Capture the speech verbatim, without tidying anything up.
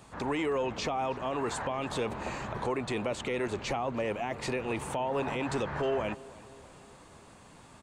Three-year-old child unresponsive. According to investigators, the child may have accidentally fallen into the pool and